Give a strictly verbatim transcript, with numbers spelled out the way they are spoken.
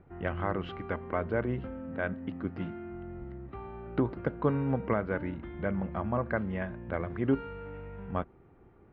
yang harus kita pelajari dan ikuti. Untuk tekun mempelajari dan mengamalkannya dalam hidup, maka